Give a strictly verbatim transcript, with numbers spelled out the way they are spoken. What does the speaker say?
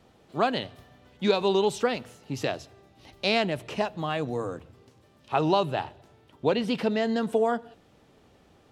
Run in it. You have a little strength, he says, and have kept my word. I love that. What does he commend them for?